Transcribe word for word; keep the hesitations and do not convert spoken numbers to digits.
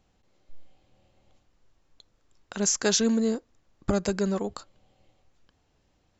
расскажи мне про таганрог